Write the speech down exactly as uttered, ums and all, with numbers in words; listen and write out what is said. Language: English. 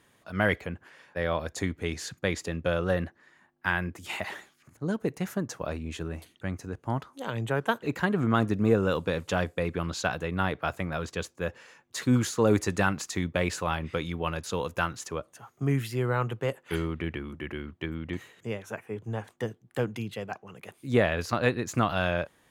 American. They are a two-piece based in Berlin. And yeah, a little bit different to what I usually bring to the pod. Yeah, I enjoyed that. It kind of reminded me a little bit of Jive Baby on a Saturday night, but I think that was just the too slow to dance to bass line, but you want to sort of dance to it. So it moves you around a bit. Do, do, do, do, do, do, do. Yeah, exactly. No, don't D J that one again. Yeah, it's not, it's not a